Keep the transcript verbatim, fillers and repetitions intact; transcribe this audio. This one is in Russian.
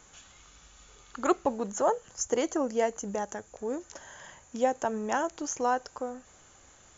группа гудзон встретил я тебя такую я там мяту сладкую